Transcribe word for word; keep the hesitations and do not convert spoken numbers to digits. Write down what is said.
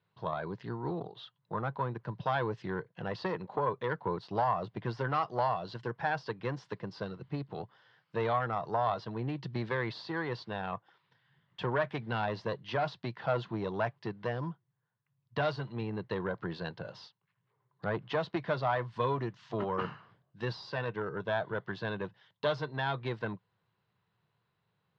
comply with your rules. We're not going to comply with your, and I say it in quote, air quotes, laws, because they're not laws. If they're passed against the consent of the people, they are not laws. And we need to be very serious now to recognize that just because we elected them doesn't mean that they represent us, right? Just because I voted for this senator or that representative doesn't now give them